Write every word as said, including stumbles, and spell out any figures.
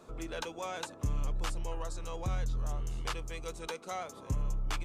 Bleed like the wise. Uh, I put some more rocks in the watch. Uh, middle finger to the cops. Uh,